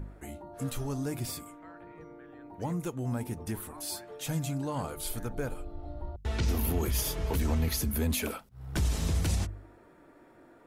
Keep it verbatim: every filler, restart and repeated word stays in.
into a legacy, one that will make a difference, changing lives for the better. The voice of your next adventure.